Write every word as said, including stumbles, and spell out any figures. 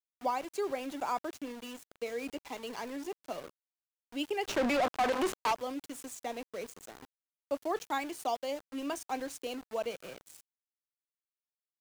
Why does your range of opportunities vary depending on your zip code? We can attribute a part of this problem to systemic racism. Before trying to solve it, we must understand what it is.